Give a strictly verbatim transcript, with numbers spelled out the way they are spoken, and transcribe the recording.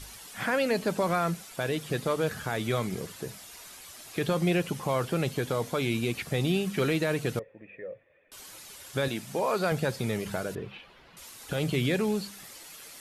همین اتفاق هم برای کتاب خیام میفته. کتاب میره تو کارتون کتاب‌های یک پنی جلوی در کتاب فروشی‌ها، ولی بازم کسی نمیخردش، تا اینکه یه روز